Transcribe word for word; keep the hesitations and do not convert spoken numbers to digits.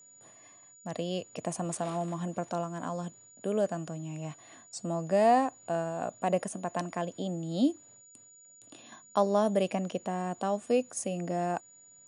Mari kita sama-sama memohon pertolongan Allah dulu tentunya ya. Semoga uh, pada kesempatan kali ini Allah berikan kita taufik sehingga